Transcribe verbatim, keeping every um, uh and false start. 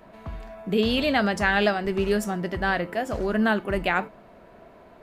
Daily நம்ம சேனலில் வந்து வீடியோஸ் வந்துட்டு தான் இருக்குது. ஸோ ஒரு நாள் கூட கேப்